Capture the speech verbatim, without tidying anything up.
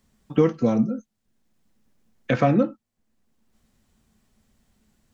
dört vardı. Efendim?